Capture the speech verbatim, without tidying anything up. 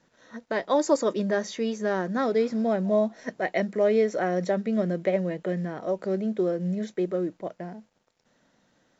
like all sorts of industries lah nowadays more and more like employers are jumping on the bandwagon lah according to a newspaper report lah